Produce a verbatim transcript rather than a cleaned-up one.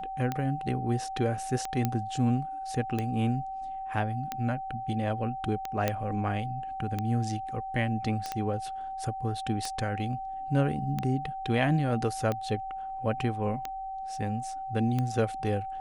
apparently wished to assist in the June settling in, having not been able to apply her mind to the music or painting she was supposed to be studying, nor indeed to any other subject whatever, since the news of their